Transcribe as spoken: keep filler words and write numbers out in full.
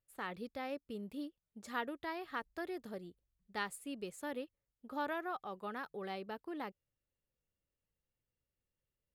ଶାଢ଼ିଟାଏ ପିନ୍ଧି ଝାଡ଼ୁଟାଏ ହାତରେ ଧରି ଦାସୀ ବେଶରେ ଘରର ଅଗଣା ଓଳାଇବାକୁ ଲାଗିଲା ।